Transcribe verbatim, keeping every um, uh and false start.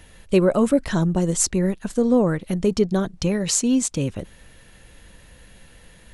They were overcome by the Spirit of the Lord, and they did not dare seize David.